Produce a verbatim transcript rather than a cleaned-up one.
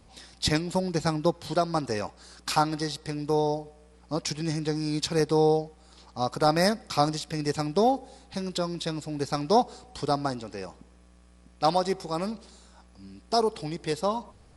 쟁송 대상도 부담만 돼요. 강제 집행도 어, 주둔 행정이 철회도 어, 그 다음에 강제 집행 대상도 행정 쟁송 대상도 부담만 인정돼요. 나머지 부과는 음, 따로 독립해서